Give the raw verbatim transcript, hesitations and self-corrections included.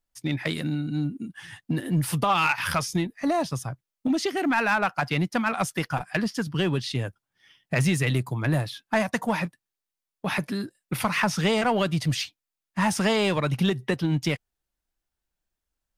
خاصني نحي نفضاح خاصني علاش اصاحبي وماشي غير مع العلاقات يعني حتى مع الاصدقاء علاش تتبغيو هذا الشيء هذا عزيز عليكم علاش غيعطيك واحد واحد الفرحه صغيره وغادي تمشي ها صغيره ديك لذه الانتقام